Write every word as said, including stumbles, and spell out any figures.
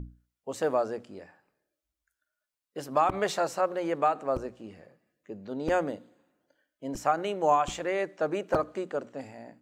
اسے واضح کیا ہے۔ اس باب میں شاہ صاحب نے یہ بات واضح کی ہے کہ دنیا میں انسانی معاشرے تبھی ترقی کرتے ہیں